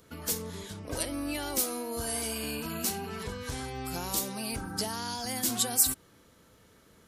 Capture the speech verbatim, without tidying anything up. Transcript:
When you're away, call me darling, just